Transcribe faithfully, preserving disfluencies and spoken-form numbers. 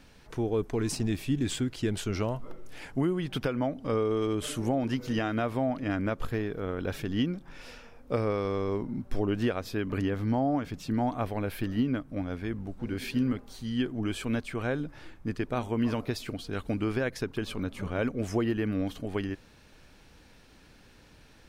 Pour, pour les cinéphiles et ceux qui aiment ce genre? Oui, oui, totalement. Euh, souvent, on dit qu'il y a un avant et un après euh, La Féline. Euh, pour le dire assez brièvement, effectivement, avant La Féline, on avait beaucoup de films qui, où le surnaturel n'était pas remis en question. C'est-à-dire qu'on devait accepter le surnaturel, on voyait les monstres, on voyait les...